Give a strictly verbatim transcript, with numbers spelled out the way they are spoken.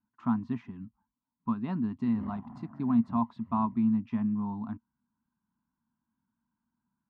transition. But at the end of the day, like particularly when he talks about being a general and